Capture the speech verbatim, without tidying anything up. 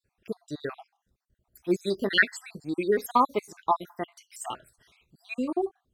can do is you can actually view yourself as an authentic self. You